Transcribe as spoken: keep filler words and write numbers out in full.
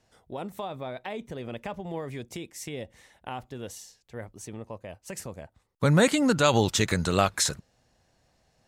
one five zero eight one one. A couple more of your texts here after this to wrap up the seven o'clock hour, six o'clock hour. When making the double chicken deluxe